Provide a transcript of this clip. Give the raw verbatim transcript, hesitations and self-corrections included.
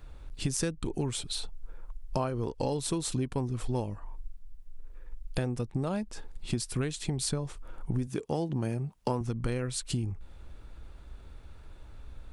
He said to Ursus, "I will also sleep on the floor." And that night he stretched himself with the old man on the bear skin.